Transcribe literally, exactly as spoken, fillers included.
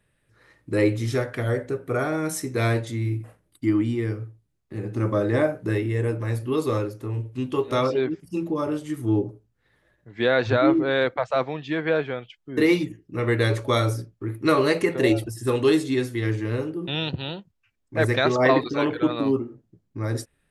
Daí de Jacarta para a cidade que eu ia eh, trabalhar, daí era mais duas horas. Então, no total, era Você vinte e cinco horas de voo. viajava, E é, passava um dia viajando, tipo isso. três, na verdade, quase. Porque- Não, não é que é três, tipo, Cara. assim, são dois dias viajando, Uhum. É, mas é porque que as lá eles pausas estão é no grana. futuro. Lá eles